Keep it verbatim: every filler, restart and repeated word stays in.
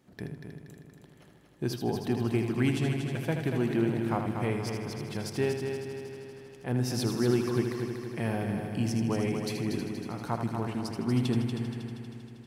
This will duplicate the region, effectively doing a copy-paste as we just did. And this is a really quick and easy way to uh, copy portions of the region